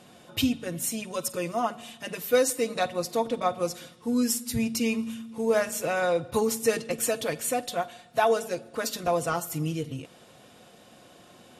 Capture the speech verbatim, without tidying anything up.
peep and see what's going on. And the first thing that was talked about was who's tweeting, who has uh, posted, et cetera, et cetera. That was the question that was asked immediately.